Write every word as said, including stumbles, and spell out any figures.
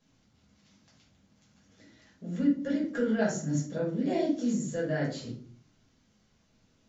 Вы прекрасно справляетесь с задачей.